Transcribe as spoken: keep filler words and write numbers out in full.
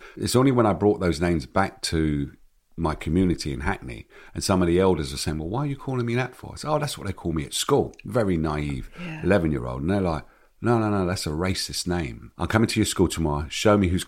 It's only when I brought those names back to my community in Hackney and some of the elders are saying, well, why are you calling me that for? I said, oh, that's what they call me at school. Very naive yeah. eleven-year-old. And they're like, no, no, no, that's a racist name. I'm coming to your school tomorrow. Show me who's